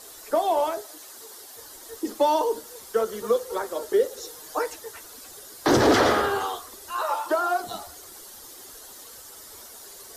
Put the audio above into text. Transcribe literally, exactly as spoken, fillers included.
Go on. He's bald. Does he look like a bitch? What? Does